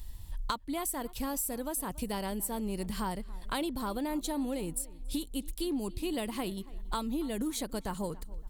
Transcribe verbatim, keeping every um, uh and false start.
आपल्यासारख्या सर्व साथीदारांचा निर्धार आणि भावनांच्या मुळेच ही इतकी मोठी लढाई आम्ही लढू शकत आहोत.